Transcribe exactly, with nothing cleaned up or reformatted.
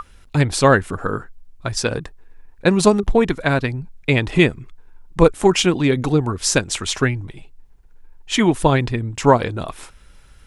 "I'm sorry for her," I said, and was on the point of adding, "and him," but fortunately a glimmer of sense restrained me. "She will find him dry enough."